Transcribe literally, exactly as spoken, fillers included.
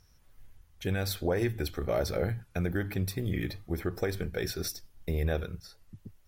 Jeunesse waived this proviso and the group continued with replacement bassist Ian Evans.